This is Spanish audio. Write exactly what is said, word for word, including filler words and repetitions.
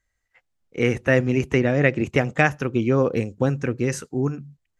Está en mi lista ir a ver a Cristian Castro, que yo encuentro que es un